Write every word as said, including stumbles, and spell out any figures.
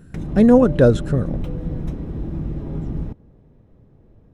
I know it does, Colonel.